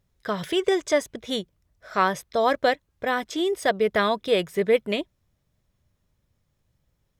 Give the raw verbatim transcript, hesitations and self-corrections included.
काफ़ी दिलचस्प थी, ख़ास तौर पर प्राचीन सभ्यताओं के एग्ज़िबिट ने।